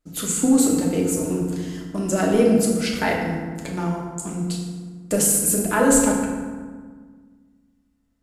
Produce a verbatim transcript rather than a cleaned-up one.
zu Fuß unterwegs, um unser Leben zu bestreiten. Genau. Und das sind alles Faktoren.